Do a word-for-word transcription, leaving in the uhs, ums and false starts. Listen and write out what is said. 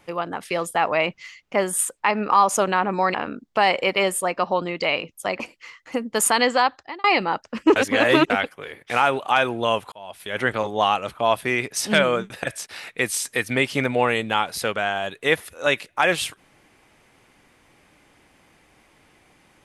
one that feels that way because I'm also not a morning, but it is like a whole new day. It's like the sun is up and I am up. Yeah, exactly. And I I love coffee. I drink a lot of coffee, so Mhm. that's it's it's making the morning not so bad. If like I just